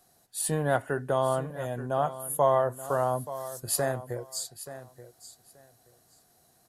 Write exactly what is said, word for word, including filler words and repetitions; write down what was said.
soon after dawn and not far from the sandpits.